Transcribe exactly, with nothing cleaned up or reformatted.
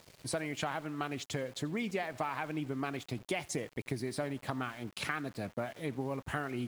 something which I haven't managed to, to read yet, but I haven't even managed to get it because it's only come out in Canada, but it will apparently